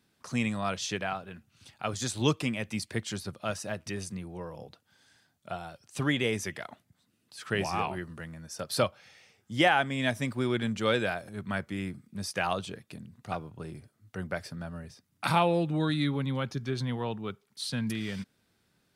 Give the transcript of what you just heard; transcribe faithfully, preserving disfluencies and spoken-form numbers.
cleaning a lot of shit out, and I was just looking at these pictures of us at Disney World uh, three days ago. It's crazy wow. that we're even bringing this up. So, yeah, I mean, I think we would enjoy that. It might be nostalgic and probably bring back some memories. How old were you when you went to Disney World with Cindy? And